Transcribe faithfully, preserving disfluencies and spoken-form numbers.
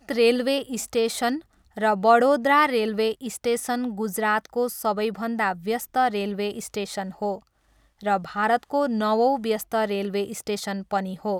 Railway station र Vadodara railway station गुजरातको सबैभन्दा व्यस्त रेलवे स्टेसन हो र भारतको नवौँ व्यस्त रेलवे स्टेसन पनि हो।